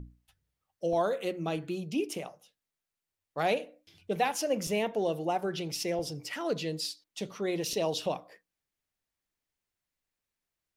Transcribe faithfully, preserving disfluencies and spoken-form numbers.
or it might be detailed, right? You know, that's an example of leveraging sales intelligence to create a sales hook.